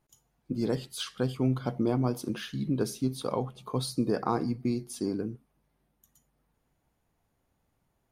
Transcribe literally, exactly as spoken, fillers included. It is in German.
Die Rechtsprechung hat mehrmals entschieden, dass hierzu auch die Kosten der A I B zählen.